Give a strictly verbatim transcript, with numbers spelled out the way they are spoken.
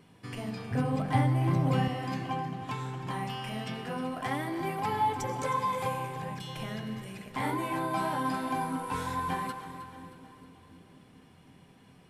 Can go anywhere. I can go anywhere today. I can be anywhere.